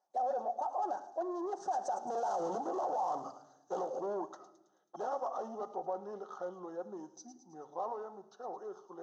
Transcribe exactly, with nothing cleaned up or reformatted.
ya ore mo kwa ona onni ni fatsa molao le melawana ya lekgotla le ba a iba tobaneng le kgaello ya metsi meralo ya metheo e